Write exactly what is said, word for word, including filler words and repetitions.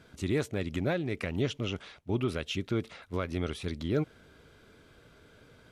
Интересные, оригинальные, конечно же, буду зачитывать Владимиру Сергеенко.